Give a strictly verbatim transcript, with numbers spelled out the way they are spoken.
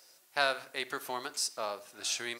have a performance of the Shri